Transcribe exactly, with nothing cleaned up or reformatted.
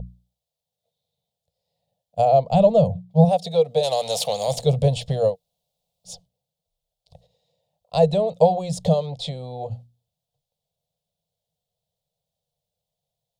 Um, I don't know. We'll have to go to Ben on this one. Let's go to Ben Shapiro. I don't always come to